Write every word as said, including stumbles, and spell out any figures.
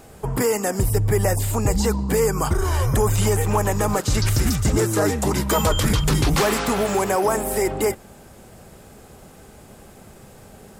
Pena misepela zifuna check bema twelve years mwana na ma chick fifteen years aikuri kama pipi wali tu mwana one say